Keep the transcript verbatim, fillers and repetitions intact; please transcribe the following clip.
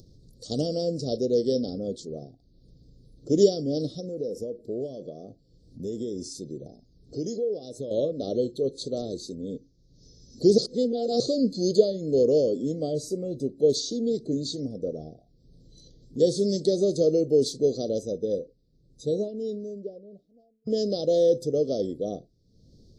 가난한 자들에게 나눠주라. 그리하면 하늘에서 보화가 내게 있으리라. 그리고 와서 나를 쫓으라 하시니 그 사람이 큰 부자인 거로 이 말씀을 듣고 심히 근심하더라. 예수님께서 저를 보시고 가라사대 재산이 있는 자는 하나님의 나라에 들어가기가